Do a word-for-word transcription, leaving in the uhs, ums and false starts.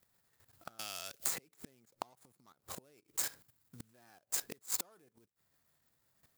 uh, take things off of my plate that it started with